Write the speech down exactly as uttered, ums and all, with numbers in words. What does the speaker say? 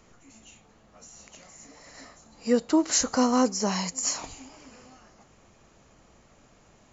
ютуб шоколад заяц